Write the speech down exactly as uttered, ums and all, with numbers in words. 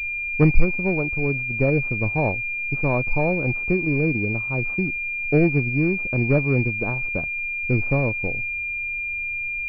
When Perceval went towards the dais of the hall, he saw a tall and stately lady in the high seat, old of years and reverend of aspect, though sorrowful.